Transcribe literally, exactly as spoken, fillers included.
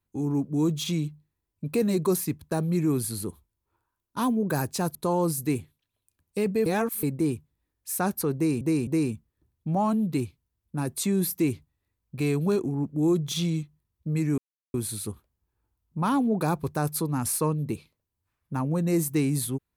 urukpu ojii nke na-egosipụta mmiri ozuzo. Anwụ ga-acha Tọzdee, ebe Fraịde, Satọde, Mọnde na Tuzdee ga-enwe urukpu ojii mmiri ozuzo, ma anwụ ga-apụtatụ na Sọnde na Wenesde izu